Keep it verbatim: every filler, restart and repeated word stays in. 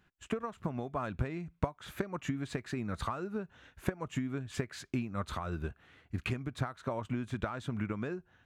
Støt os på MobilePay, box femogtyve seks enogtredive, femogtyve seks enogtredive. Et kæmpe tak skal også lyde til dig, som lytter med.